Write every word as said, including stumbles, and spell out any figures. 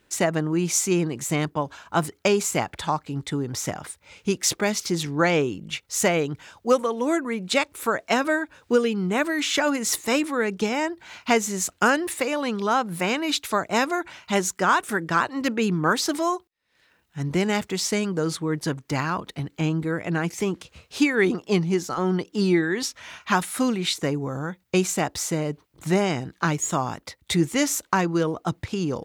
seven, we see an example of Asaph talking to himself. He expressed his rage, saying, "Will the Lord reject forever? Will he never show his favor again? Has his unfailing love vanished forever? Has God forgotten to be merciful?" And then after saying those words of doubt and anger, and I think hearing in his own ears how foolish they were, Asaph said, "Then I thought, to this I will appeal.